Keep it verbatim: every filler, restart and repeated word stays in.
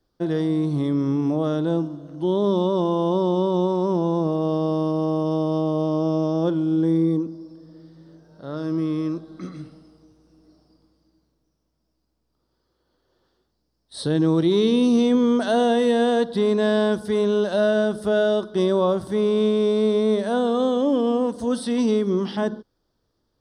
عليهم ولا الضالين آمين. سنريهم آياتنا في الآفاق وفي أنفسهم حتى